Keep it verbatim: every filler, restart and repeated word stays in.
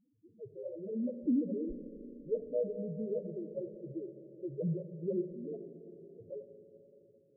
And yet, even, whatever you do, what you're supposed to do, is what you're supposed to do.